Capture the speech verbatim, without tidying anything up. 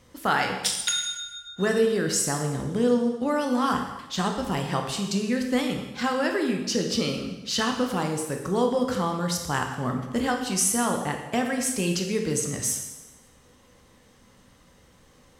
Whether you're selling a little or a lot, Shopify helps you do your thing, however you cha-ching. Shopify is the global commerce platform that helps you sell at every stage of your business.